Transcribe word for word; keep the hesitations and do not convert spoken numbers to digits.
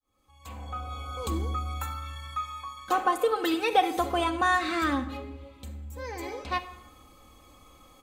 Hmm. Kau pasti membelinya dari toko yang mahal. Hmm.